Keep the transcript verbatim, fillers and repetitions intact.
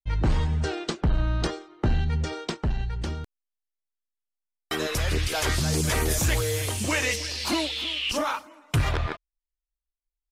Sick with it, group drop.